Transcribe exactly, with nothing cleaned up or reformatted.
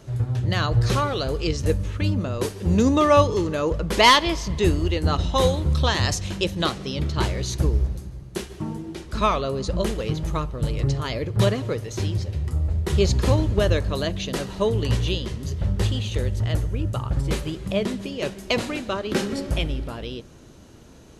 Now, Carlo is the primo, numero uno, baddest dude in the whole class, if not the entire school. Carlo is always properly attired, whatever the season. His cold weather collection of Holy jeans, T-shirts, and Reeboks is the envy of everybody who's anybody.